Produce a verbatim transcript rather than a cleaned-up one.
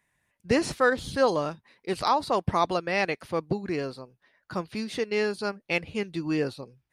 This first sila is also problematic for Buddhism, Confucianism, and Hinduism.